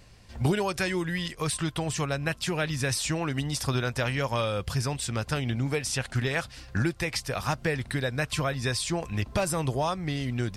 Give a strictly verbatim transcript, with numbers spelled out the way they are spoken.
Bruno Retailleau, lui, hausse le ton sur la naturalisation. Le ministre de l'Intérieur euh, présente ce matin une nouvelle circulaire. Le texte rappelle que la naturalisation n'est pas un droit, mais une